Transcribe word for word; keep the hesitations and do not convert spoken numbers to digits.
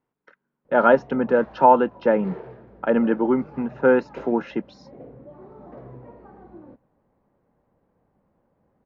Er reiste mit der "Charlotte Jane", einem der berühmten "First Four Ships".